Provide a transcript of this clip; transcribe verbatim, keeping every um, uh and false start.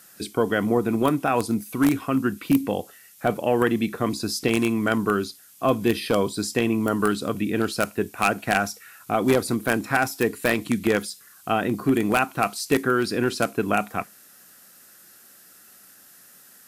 this program, more than one thousand three hundred people have already become sustaining members of this show, sustaining members of the Intercepted podcast. Uh, we have some fantastic thank you gifts, uh, including laptop stickers, Intercepted laptop